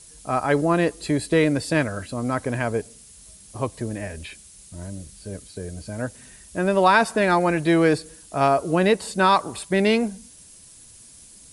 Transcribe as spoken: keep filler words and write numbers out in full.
Uh, I want it to stay in the center, so I'm not going to have it hooked to an edge. All right, I'm going to stay in the center. And then the last thing I want to do is, uh, when it's not spinning,